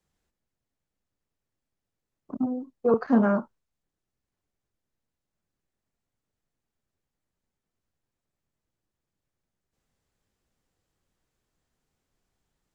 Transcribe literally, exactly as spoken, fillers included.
嗯，有可能。